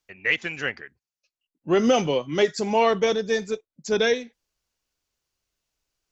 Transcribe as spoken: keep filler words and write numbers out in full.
and Nathan Drinkard. Remember, make tomorrow better than t- today.